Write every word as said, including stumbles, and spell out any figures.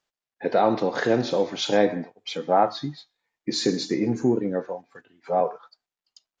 Het aantal grensoverschrijdende observaties is sinds de invoering ervan verdrievoudigd.